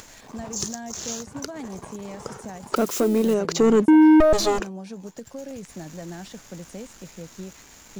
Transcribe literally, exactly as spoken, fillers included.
Навіть знають про існування цієї асоціації. Як фамілія актера? Вона може бути корисна для наших поліцейських, які